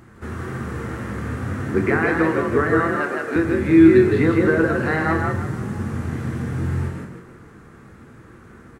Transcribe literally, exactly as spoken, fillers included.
The guys on the ground have a good view that Jim doesn't have.